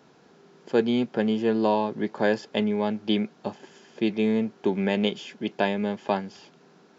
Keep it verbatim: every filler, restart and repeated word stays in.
further Indonesian law requires anyone deemed A fiduciary to manage retirement funds